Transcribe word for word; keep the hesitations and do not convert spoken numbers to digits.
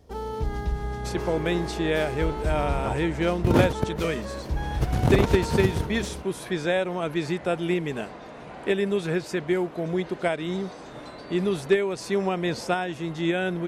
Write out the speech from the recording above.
Principalmente é a região do Leste dois. trinta e seis bispos fizeram a visita ad limina. Ele nos recebeu com muito carinho e nos deu assim uma mensagem de ânimo.